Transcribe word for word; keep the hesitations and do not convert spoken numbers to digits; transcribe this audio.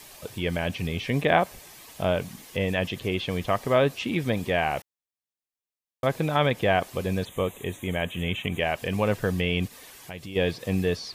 the imagination gap. Uh, in education, we talk about achievement gap, economic gap, but in this book is the imagination gap. And one of her main ideas in this